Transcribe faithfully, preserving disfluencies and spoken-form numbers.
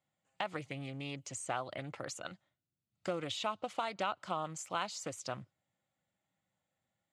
Everything you need to sell in person. Go to shopify.com slash system.